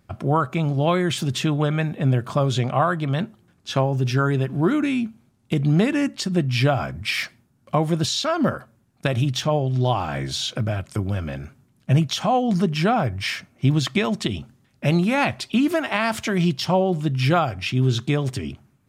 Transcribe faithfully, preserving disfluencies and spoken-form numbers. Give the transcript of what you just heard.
Working lawyers for the two women in their closing argument told the jury that Rudy admitted to the judge over the summer that he told lies about the women. And he told the judge he was guilty. And yet, even after he told the judge he was guilty,